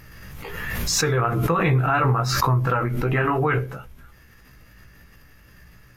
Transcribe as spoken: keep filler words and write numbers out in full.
Se levantó en armas contra Victoriano Huerta.